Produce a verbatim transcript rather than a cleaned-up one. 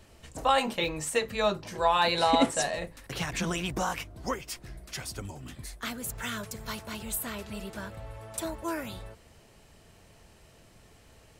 Viking, sip your dry latte. Capture Ladybug. Wait, just a moment. I was proud to fight by your side, Ladybug. Don't worry.